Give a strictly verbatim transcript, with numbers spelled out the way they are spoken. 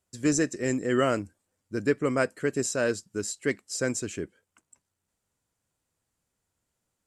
During his visit in Iran, the diplomat criticized the strict censorship.